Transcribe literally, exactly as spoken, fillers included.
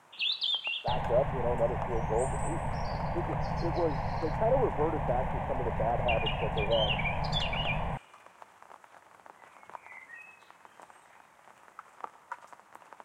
back up, you know, another field goal. But he, it, it was, they kind of reverted back to some of the bad habits that they had.